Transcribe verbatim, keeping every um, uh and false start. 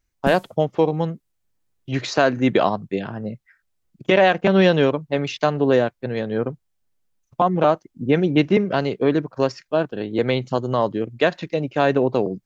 hayat konforumun yükseldiği bir andı yani. Bir kere erken uyanıyorum. Hem işten dolayı erken uyanıyorum. Kafam rahat. Yeme yediğim hani öyle bir klasik vardır ya. Yemeğin tadını alıyorum. Gerçekten iki ayda o da oldu.